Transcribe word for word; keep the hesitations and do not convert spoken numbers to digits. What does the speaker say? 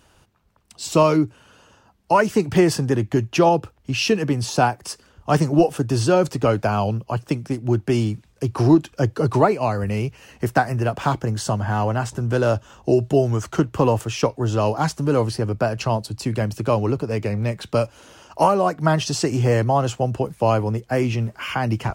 So I think Pearson did a good job. He shouldn't have been sacked. I think Watford deserved to go down. I think it would be a good, a, a great irony if that ended up happening somehow and Aston Villa or Bournemouth could pull off a shock result. Aston Villa obviously have a better chance with two games to go, and we'll look at their game next. But I like Manchester City here, minus one point five on the Asian handicap